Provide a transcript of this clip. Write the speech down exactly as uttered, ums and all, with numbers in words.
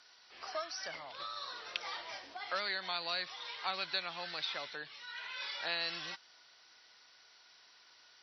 close to home? Earlier in my life, I lived in a homeless shelter, and